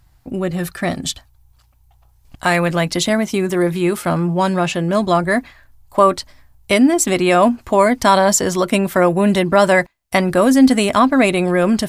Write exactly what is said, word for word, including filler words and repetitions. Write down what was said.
would have cringed. I would like to share with you the review from one Russian mill blogger. Quote, "In this video, poor Taras is looking for a wounded brother and goes into the operating room to